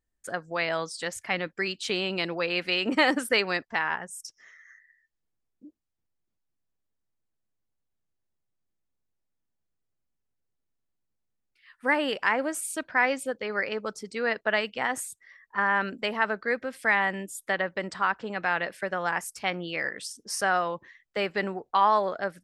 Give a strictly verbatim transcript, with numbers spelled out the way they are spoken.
of whales just kind of breaching and waving as they went past. Right. I was surprised that they were able to do it, but I guess um, they have a group of friends that have been talking about it for the last ten years. So they've been all of